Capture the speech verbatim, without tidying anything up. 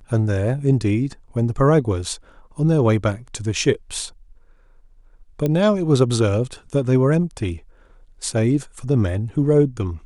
and there, indeed, went the piraguas, on their way back to the ships. But now it was observed that they were empty, save for the men who rowed them.